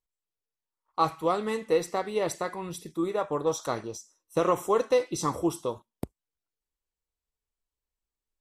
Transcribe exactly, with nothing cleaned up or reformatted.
Actualmente esta vía está constituida por dos calles: Cerro Fuerte y San Justo.